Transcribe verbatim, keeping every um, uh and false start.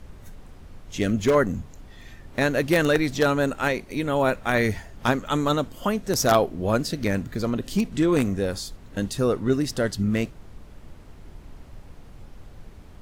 Jim Jordan. And again, ladies and gentlemen, I, you know what, I, I'm, I'm going to point this out once again because I'm going to keep doing this until it really starts making